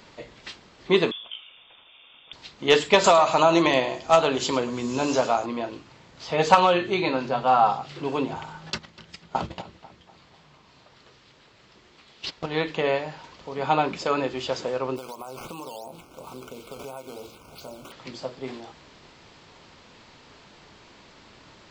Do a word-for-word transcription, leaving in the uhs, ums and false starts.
믿음. 예수께서 하나님의 아들이심을 믿는 자가 아니면 세상을 이기는 자가 누구냐? 아멘. 오늘 이렇게 우리 하나님께서 은혜 주셔서 여러분들과 말씀으로 또 함께 교제하기 위해서 감사드리며